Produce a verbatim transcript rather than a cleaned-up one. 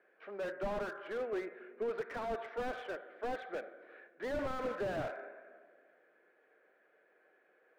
From their daughter Julie, who was a college freshman. Dear Mom and Dad,